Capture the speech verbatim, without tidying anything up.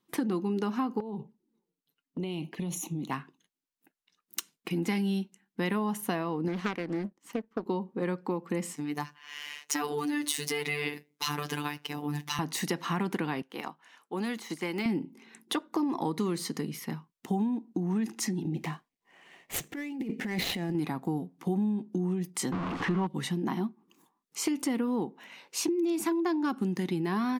녹음도 하고, 네, 그렇습니다. 굉장히 외로웠어요. 오늘 하루는 슬프고 외롭고 그랬습니다. 자, 오늘 주제를 바로 들어갈게요. 오늘 바, 주제 바로 들어갈게요. 오늘 주제는 조금 어두울 수도 있어요. 봄 우울증입니다. Spring Depression이라고 봄 우울증 들어보셨나요? 실제로 심리 상담가 분들이나